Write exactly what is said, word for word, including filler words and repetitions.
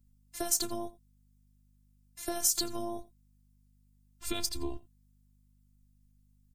Festival. Festival. Festival.